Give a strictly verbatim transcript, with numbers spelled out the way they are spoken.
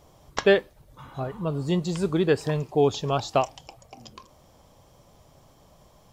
で、はい、まず陣地作りで先行しました。